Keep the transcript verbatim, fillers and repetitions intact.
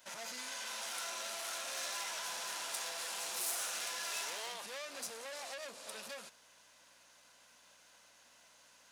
Atención, atención.